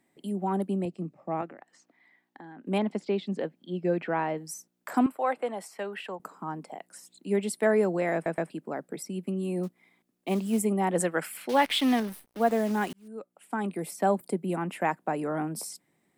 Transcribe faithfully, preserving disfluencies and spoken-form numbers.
You want to be making progress. Uh, manifestations of ego drives come forth in a social context. You're just very aware of how people are perceiving you and using that as a reflection of whether or not you find yourself to be on track by your own standards.